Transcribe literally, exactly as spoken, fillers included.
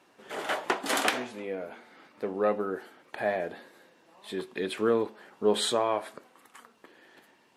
Here's the uh, the rubber pad. It's just it's real real soft.